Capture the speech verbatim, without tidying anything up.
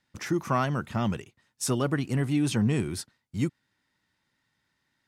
True crime or comedy, celebrity interviews or news, you